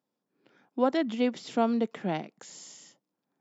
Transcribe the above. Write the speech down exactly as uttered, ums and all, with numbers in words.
water drips from the cracks